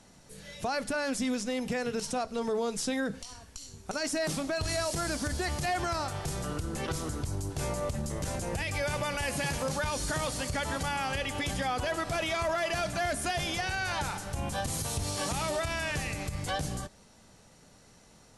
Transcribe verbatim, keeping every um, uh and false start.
Five times he was named Canada's top number one singer. A nice hand from Bentley, Alberta for Dick Damrock. Thank you. How about a nice hand for Ralph Carlson, Country Mile, Eddie P. Johns. Everybody all right out there? Say yeah. All right.